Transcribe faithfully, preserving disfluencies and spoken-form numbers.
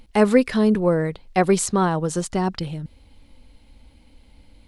Every kind word, every smile was a stab to him.